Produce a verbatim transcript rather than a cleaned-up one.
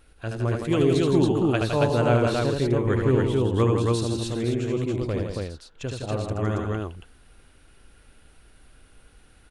As my feelings cooled, I saw that I was stepping over hills, rows of some strange-looking plants, just out of the ground.